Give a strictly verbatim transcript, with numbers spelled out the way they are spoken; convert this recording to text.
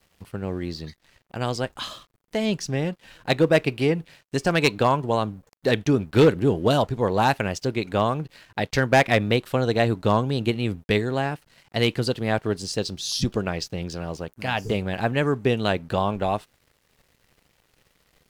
for no reason. And I was like, oh, thanks, man. I go back again. This time I get gonged while I'm I'm doing good. I'm doing well. People are laughing. I still get gonged. I turn back. I make fun of the guy who gonged me and get an even bigger laugh. And then he comes up to me afterwards and said some super nice things. And I was like, God dang, man. I've never been like gonged off.